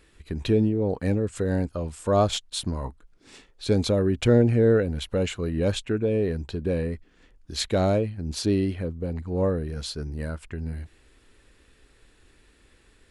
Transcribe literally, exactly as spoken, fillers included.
continual interference of frost smoke. Since our return here, and especially yesterday and today, the sky and sea have been glorious in the afternoon.